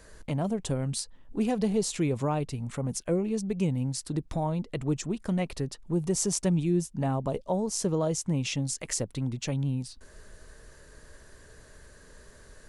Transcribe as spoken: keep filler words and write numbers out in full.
In other terms, we have the history of writing from its earliest beginnings to the point at which we connect it with the system used now by all civilized nations excepting the Chinese.